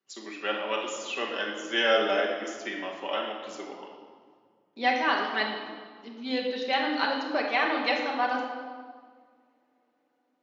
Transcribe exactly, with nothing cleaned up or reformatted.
zu beschweren, aber das ist schon ein sehr leidiges Thema, vor allem auch diese Woche. Ja klar, also ich meine, wir beschweren uns alle super gerne und gestern war das